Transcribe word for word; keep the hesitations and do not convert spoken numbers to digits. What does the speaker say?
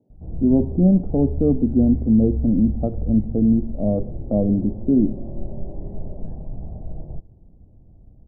European culture began to make an impact on Chinese art starting this period.